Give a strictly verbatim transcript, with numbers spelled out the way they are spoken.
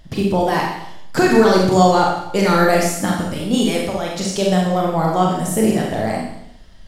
people that could really blow up in artists, not that they need it, but like just give them a little more love in the city that they're in.